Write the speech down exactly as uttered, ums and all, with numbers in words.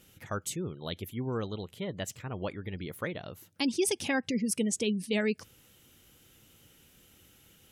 cartoon. Like, if you were a little kid, that's kind of what you're going to be afraid of. And he's a character who's going to stay very